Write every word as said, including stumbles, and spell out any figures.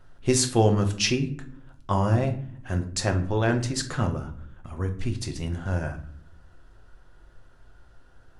His form of cheek, eye, and temple, and his colour are repeated in her.